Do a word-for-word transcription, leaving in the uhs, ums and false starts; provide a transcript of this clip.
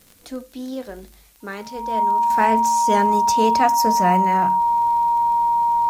Tubieren, meinte der Notfallsanitäter zu seiner